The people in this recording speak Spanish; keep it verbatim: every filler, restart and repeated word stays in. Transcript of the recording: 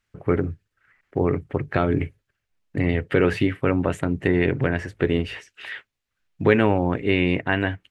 acuerdo, por, por cable. Eh, pero sí, fueron bastante buenas experiencias. Bueno, eh, Ana.